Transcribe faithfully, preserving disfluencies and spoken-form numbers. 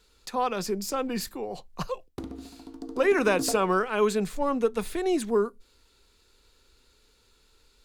taught us in Sunday school. Later that summer, I was informed that the Finneys were